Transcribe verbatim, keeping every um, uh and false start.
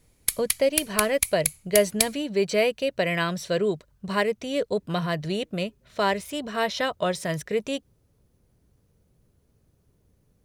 उत्तरी भारत पर गज़नवी विजय के परिणामस्वरूप भारतीय उपमहाद्वीप में फ़ारसी भाषा और संस्कृति